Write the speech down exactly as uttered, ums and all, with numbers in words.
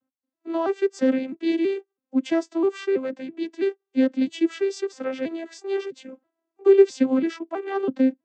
Но офицеры империи, участвовавшие в этой битве и отличившиеся в сражениях с нежитью, были всего лишь упомянуты.